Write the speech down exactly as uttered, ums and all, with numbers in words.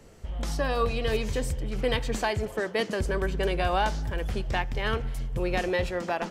So, you know, you've just, you've been exercising for a bit, those numbers are gonna go up, kind of peak back down, and we got a measure of about